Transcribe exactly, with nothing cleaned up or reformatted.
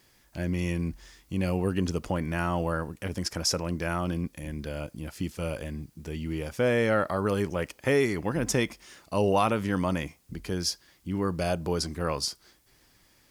I mean, you know, we're getting to the point now where everything's kind of settling down, and, and uh, you know, FIFA and the U E F A are, are really like, hey, we're going to take a lot of your money because you were bad boys and girls.